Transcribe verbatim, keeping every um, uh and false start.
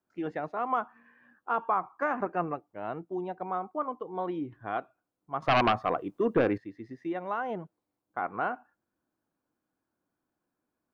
skills yang sama. Apakah rekan-rekan punya kemampuan untuk melihat masalah-masalah itu dari sisi-sisi yang lain? Karena